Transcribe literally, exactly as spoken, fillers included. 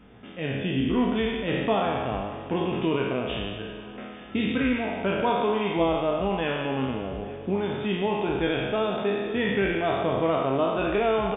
M C di Brooklyn e Parental, produttore francese. Il primo, per quanto mi riguarda, non è un nome nuovo, un M C molto interessante, sempre rimasto ancorato all'underground,